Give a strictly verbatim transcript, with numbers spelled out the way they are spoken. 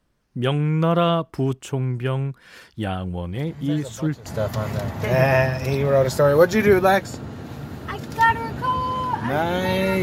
명나라 부총병 양원의 이술. Yeah, he wrote a story. What'd you do, Lex? I got her car. Nice.